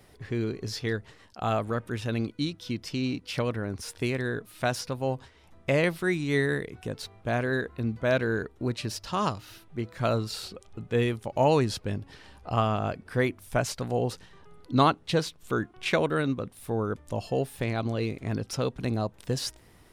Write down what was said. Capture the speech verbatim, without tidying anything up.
who is here uh, representing E Q T Children's Theater Festival. Every year it gets better and better, which is tough because they've always been uh, great festivals, not just for children, but for the whole family. And it's opening up this